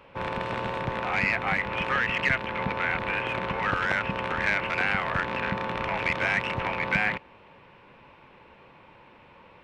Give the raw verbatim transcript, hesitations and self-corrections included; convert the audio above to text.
I, I was very skeptical about this. The porter asked for half an hour to call me back. He called me back.